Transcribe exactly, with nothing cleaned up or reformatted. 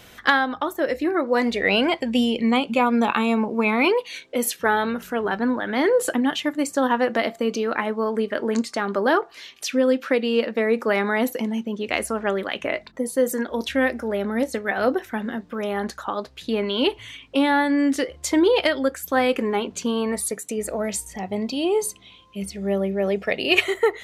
Um, also, if you were wondering, the nightgown that I am wearing is from For Love and Lemons. I'm not sure if they still have it, but if they do, I will leave it linked down below. It's really pretty, very glamorous, and I think you guys will really like it. This is an ultra glamorous robe from a brand called Peony, and to me it looks like nineteen sixties or seventies. It's really, really pretty.